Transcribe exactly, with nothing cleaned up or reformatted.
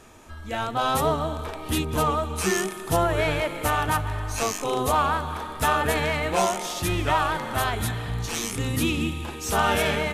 山を一つ越えたらそこは誰も知らない地図にさえ